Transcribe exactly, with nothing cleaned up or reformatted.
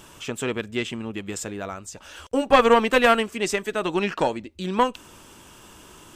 ascensore per dieci minuti e vi è salita l'ansia. Un povero uomo italiano infine si è infettato con il Covid. Il monkey